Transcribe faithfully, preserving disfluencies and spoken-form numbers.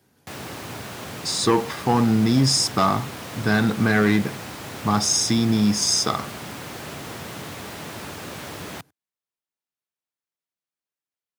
Sophonisba then married Massinissa.